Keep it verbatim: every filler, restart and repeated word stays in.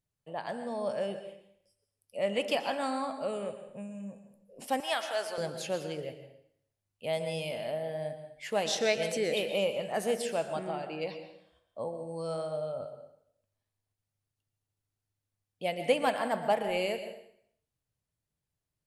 لأنه آه، ليكي أنا آه، م، فنيا شوي ظلمت شوي صغيرة يعني آه، شوي شوي يعني كتير. ايه ايه انأذيت شوي بمطاريح و يعني دايما أنا ببرر